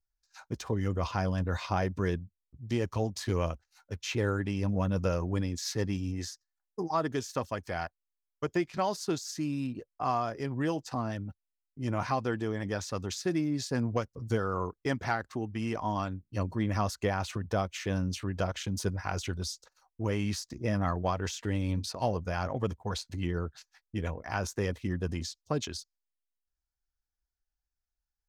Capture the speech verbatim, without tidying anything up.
a Toyota Highlander hybrid vehicle to a, a charity in one of the winning cities, a lot of good stuff like that. But they can also see uh, in real time, you know, how they're doing against other cities and what their impact will be on, you know, greenhouse gas reductions, reductions in hazardous waste in our water streams, all of that over the course of the year, you know, as they adhere to these pledges.